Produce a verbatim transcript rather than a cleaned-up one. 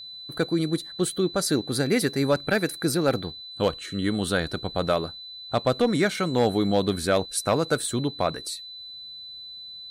В какую-нибудь пустую посылку залезет, и его отправят в Кызыл-Орду. Очень ему за это попадало. А потом Яша новую моду взял, стал отовсюду падать.